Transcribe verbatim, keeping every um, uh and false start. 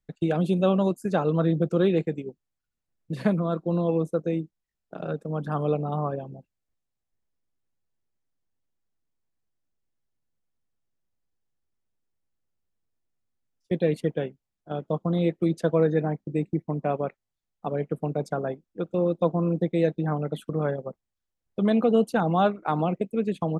কি আমি চিন্তা ভাবনা করছি যে আলমারির ভেতরেই রেখে দিব, যেন আর কোনো অবস্থাতেই আহ, তোমার ঝামেলা না হয় আমার। সেটাই সেটাই। আহ, তখনই একটু ইচ্ছা করে যে না একটু দেখি ফোনটা, আবার আবার একটু ফোনটা চালাই। তো তো তখন থেকেই আর কি ঝামেলাটা শুরু হয় আবার। তো মেন কথা হচ্ছে আমার আমার ক্ষেত্রে যে সমস্যা